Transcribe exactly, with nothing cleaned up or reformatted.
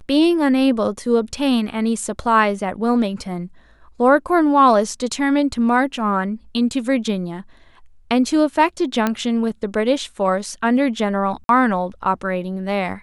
Being unable to obtain any supplies at Wilmington, Lord Cornwallis determined to march on into Virginia and to effect a junction with the British force under General Arnold operating there.